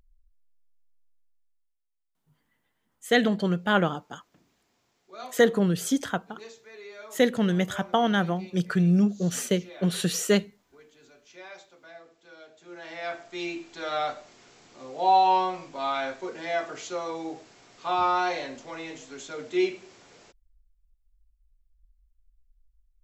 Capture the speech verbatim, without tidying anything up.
Celles dont on ne parlera pas, celles qu'on ne citera pas, celles qu'on ne mettra pas en avant, mais que nous, on sait, on se sait. Which is a chest about uh, two and a half feet uh, long by a foot and a half or so high and twenty inches or so deep.